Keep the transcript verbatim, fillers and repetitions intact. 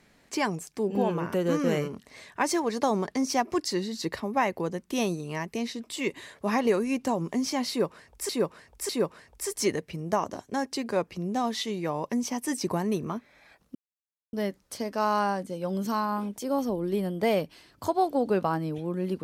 这样子度过嘛、嗯、对对对、嗯、而且我知道我们恩西亚不只是只看外国的电影啊电视剧，我还留意到我们恩西亚是有自有自有自己的频道的。那这个频道是由恩西亚自己管理吗？ 네, 제가 이제 영상 찍어서 올리는데 커버곡을 많이 올리고